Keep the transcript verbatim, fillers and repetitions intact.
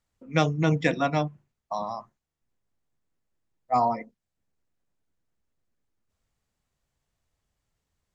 nâng nâng trình lên không? Ờ, rồi.